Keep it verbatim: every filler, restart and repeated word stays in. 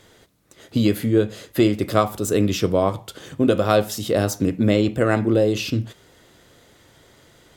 Hierfür fehlte Kraft das englische Wort und er behalf sich erst mit May Perambulation.